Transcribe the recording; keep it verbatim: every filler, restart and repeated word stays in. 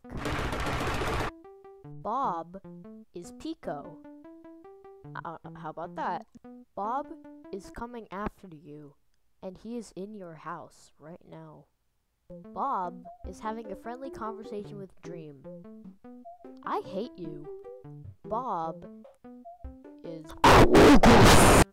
Bob is Pico. Uh, how about that? Bob is coming after you, and he is in your house right now. Bob is having a friendly conversation with Dream. I hate you. Bob is...